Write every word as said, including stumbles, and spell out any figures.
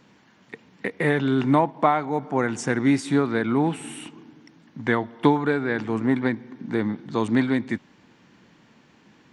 El no pago por el servicio de luz de octubre del dos mil veinte, de dos mil veintitrés.